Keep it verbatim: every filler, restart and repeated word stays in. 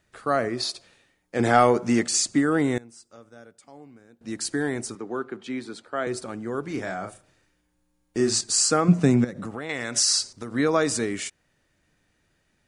Christ, and how the experience of that atonement, the experience of the work of Jesus Christ on your behalf, is something that grants the realization